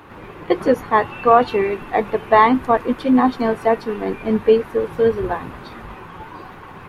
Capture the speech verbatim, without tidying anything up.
It is headquartered at the Bank for International Settlements in Basel, Switzerland.